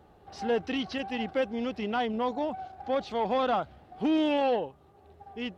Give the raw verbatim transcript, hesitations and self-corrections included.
След три, четири, пет минути най-много почва хора ху и